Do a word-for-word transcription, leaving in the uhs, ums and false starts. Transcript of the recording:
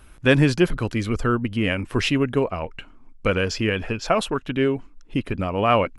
Then his difficulties with her began, for she would go out, but as he had his housework to do, he could not allow it.